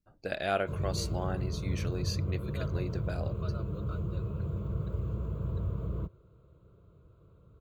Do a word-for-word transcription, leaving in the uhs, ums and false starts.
The outer cross line is usually significantly developed.